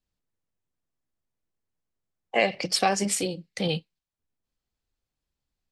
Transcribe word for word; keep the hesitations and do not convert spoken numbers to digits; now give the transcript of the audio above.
É, porque eles fazem sim, tem.